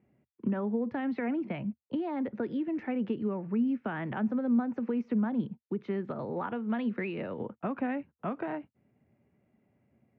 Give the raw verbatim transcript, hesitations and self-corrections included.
No hold times or anything. And they'll even try to get you a refund on some of the months of wasted money, which is a lot of money for you. Okay, okay.